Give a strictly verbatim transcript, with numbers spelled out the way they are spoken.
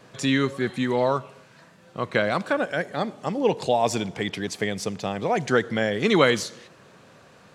To you if, if you are? Okay, I'm kind of, I'm, I'm a little closeted Patriots fan sometimes. I like Drake May. Anyways,